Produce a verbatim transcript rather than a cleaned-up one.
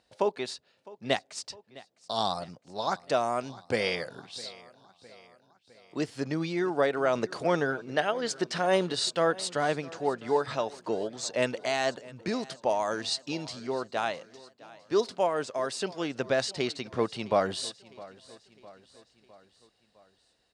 Focus next on Locked On Bears. With the new year right around the corner, now is the time to start striving toward your health goals and add Built Bars into your diet. Built Bars are simply the best tasting protein bars.